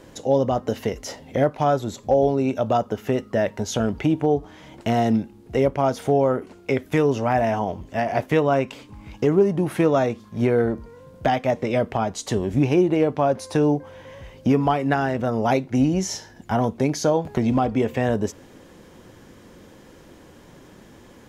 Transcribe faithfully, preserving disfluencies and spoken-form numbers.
It's all about the fit. AirPods was only about the fit that concerned people, and the AirPods four, it feels right at home. I feel like, it really do feel like you're back at the AirPods two. If you hated the AirPods two, you might not even like these. I don't think so, because you might be a fan of this.